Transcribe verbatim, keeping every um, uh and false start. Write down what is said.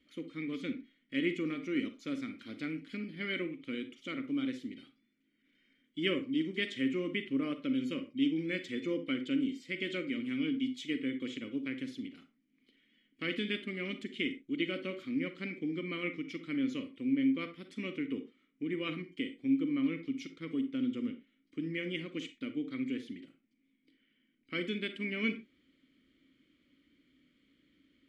속한 것은 애리조나주 역사상 가장 큰 해외로부터의 투자라고 말했습니다. 이어 미국의 제조업이 돌아왔다면서 미국 내 제조업 발전이 세계적 영향을 미치게 될 것이라고 밝혔습니다. 바이든 대통령은 특히 우리가 더 강력한 공급망을 구축하면서 동맹과 파트너들도 우리와 함께 공급망을 구축하고 있다는 점을 분명히 하고 싶다고 강조했습니다. 바이든 대통령은